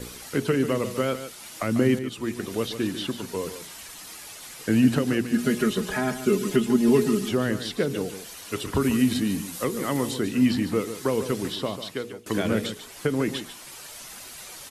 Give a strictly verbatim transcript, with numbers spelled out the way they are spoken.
Let me tell you about a bet I made this week at the Westgate Superbook. And you tell me if you think there's a path to it, because when you look at the Giants' schedule, it's a pretty easy, I wouldn't say easy, but relatively soft schedule for the next ten weeks.